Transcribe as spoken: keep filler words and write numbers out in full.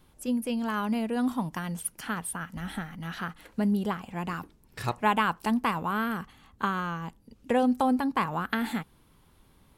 จริงๆแล้วในเรื่องของการขาดสารอาหารนะคะมันมีหลายระดับ ร, ระดับตั้งแต่ว่าเริ่มต้นตั้งแต่ว่าอาหาร